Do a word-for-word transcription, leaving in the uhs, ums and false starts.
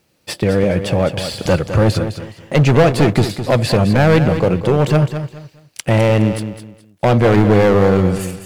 stereotypes that are present. And you're right too, because obviously I'm married and I've got a daughter, and I'm very aware of